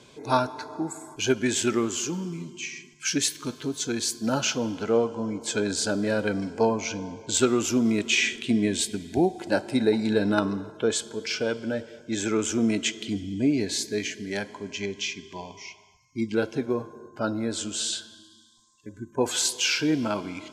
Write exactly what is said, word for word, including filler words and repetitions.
upadków, żeby zrozumieć wszystko to, co jest naszą drogą i co jest zamiarem Bożym. Zrozumieć, kim jest Bóg na tyle, ile nam to jest potrzebne i zrozumieć, kim my jesteśmy jako dzieci Boże. I dlatego Pan Jezus jakby powstrzymał ich.